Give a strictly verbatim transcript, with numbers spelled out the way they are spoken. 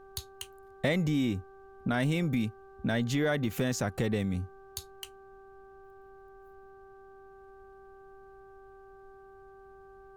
N D A na him be Nigeria Defence Academy.